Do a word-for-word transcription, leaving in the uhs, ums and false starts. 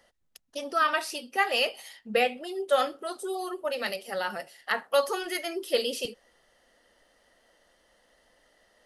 কিন্তু আমার শীতকালে ব্যাডমিন্টন প্রচুর পরিমাণে খেলা হয়। আর প্রথম যেদিন খেলি শীত